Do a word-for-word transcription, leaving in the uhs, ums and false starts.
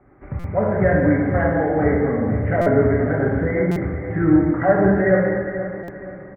Once again, we travel away from Chattanooga, Tennessee to Carbondale,